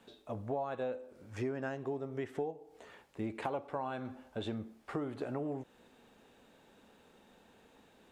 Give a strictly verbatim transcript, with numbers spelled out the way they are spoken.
a wider viewing angle than before. The Color Prime has improved and all